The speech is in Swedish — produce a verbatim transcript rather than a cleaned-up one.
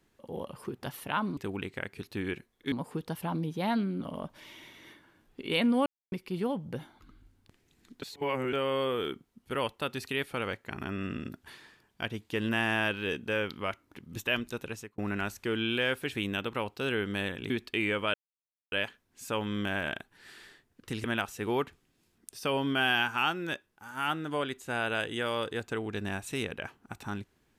och skjuta fram till olika kultur. Och skjuta fram igen. Och enormt mycket jobb. Så du pratade, du skrev förra veckan en artikel när det var bestämt att restriktionerna skulle försvinna. Då pratade du med utövare som till exempel Lassegård. Som han, han var lite så här, jag, jag tror det när jag ser det. Att han